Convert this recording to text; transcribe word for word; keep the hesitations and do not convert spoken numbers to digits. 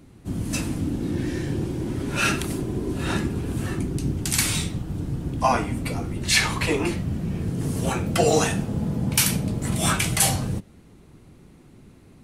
Oh, you've got to be joking. One bullet.